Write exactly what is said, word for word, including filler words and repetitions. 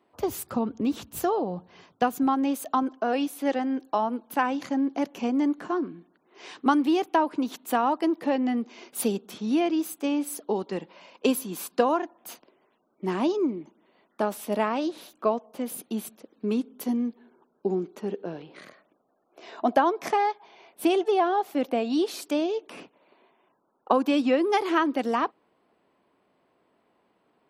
Das kommt nicht so, dass man es an äußeren Anzeichen erkennen kann. Man wird auch nicht sagen können, seht, hier ist es oder es ist dort. Nein, das Reich Gottes ist mitten unter euch. Und danke, Silvia, für den Einstieg. Auch die Jünger haben erlebt,